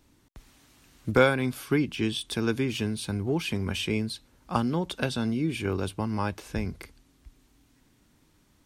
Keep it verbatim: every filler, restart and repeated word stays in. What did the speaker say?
Burning fridges, televisions and washing machines are not as unusual as one might think.